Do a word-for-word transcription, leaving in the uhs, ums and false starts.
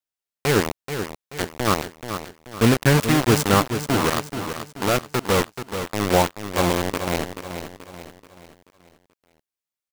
When the country was not with the rough, left the boat and walked along the home.